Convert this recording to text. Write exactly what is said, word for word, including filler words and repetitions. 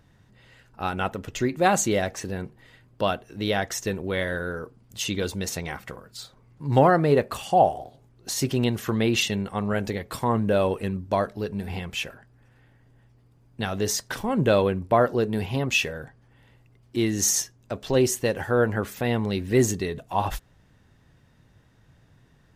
Uh, not the Patrick Vassy accident, but the accident where she goes missing afterwards. Maura made a call seeking information on renting a condo in Bartlett, New Hampshire. Now, this condo in Bartlett, New Hampshire is a place that her and her family visited often.